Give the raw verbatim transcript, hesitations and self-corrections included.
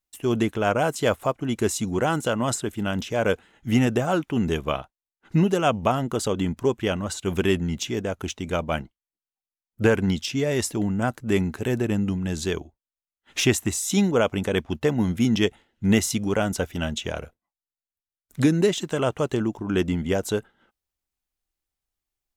este o declarație a faptului că siguranța noastră financiară vine de altundeva, nu de la bancă sau din propria noastră vrednicie de a câștiga bani. Dărnicia este un act de încredere în Dumnezeu și este singura prin care putem învinge nesiguranța financiară. Gândește-te la toate lucrurile din viață